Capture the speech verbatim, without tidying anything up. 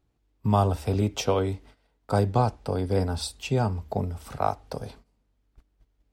Malfeliĉoj kaj batoj venas ĉiam kun fratoj.